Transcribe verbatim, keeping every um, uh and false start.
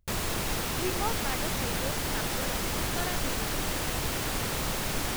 ଭୀମ ମାଡ଼ ଖାଇଲେ ତାଙ୍କର ଉତ୍ତରାଧିକାରୀ